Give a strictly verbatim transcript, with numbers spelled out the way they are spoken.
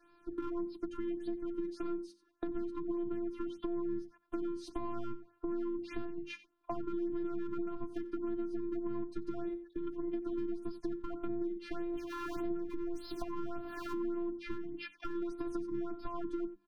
The balance between people makes sense, and as the world may through stories that inspire real change. I believe we don't even have effective leaders in the world today, and if we get the leaders to step up and lead change, we can inspire real change, and as this is now time to